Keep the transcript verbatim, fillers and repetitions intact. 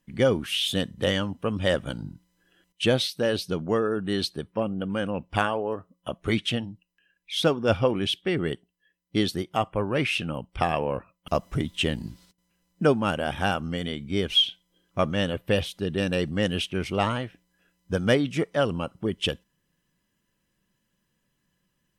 ghosts sent down from heaven. Just as the Word is the fundamental power of preaching, so the Holy Spirit is the operational power of preaching. No matter how many gifts are manifested in a minister's life, the major element which